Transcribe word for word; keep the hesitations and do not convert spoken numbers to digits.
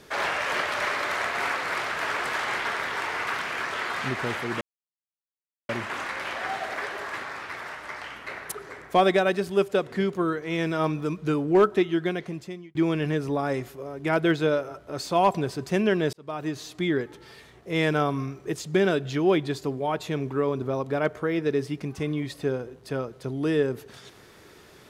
Let me pray for you, buddy. Father God, I just lift up Cooper and um, the, the work that you're going to continue doing in his life. Uh, God, there's a, a softness, a tenderness about his spirit. And um, it's been a joy just to watch him grow and develop. God, I pray that as he continues to, to, to live